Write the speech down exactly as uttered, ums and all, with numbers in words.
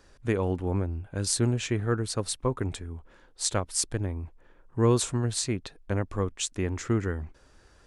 The old woman, as soon as she heard herself spoken to, stopped spinning, rose from her seat, and approached the intruder.